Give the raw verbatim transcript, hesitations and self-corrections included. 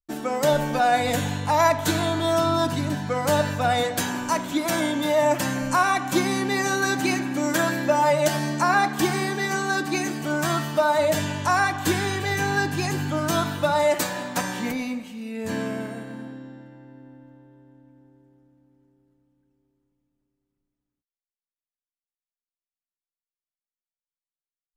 For a fight, I came here looking for a fight. I came here, I came here looking for a fight. I came here looking for a fight. I came here looking for a fight. I came here.